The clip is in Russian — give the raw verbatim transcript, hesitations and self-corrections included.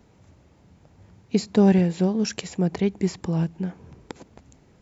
история золушки смотреть бесплатно